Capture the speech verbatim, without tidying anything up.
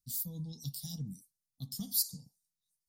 the Froebel Academy, a prep school.